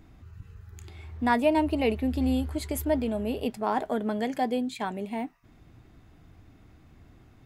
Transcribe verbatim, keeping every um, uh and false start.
नादिया नाम की लड़कियों के लिए खुशकिस्मत दिनों में इतवार और मंगल का दिन शामिल है।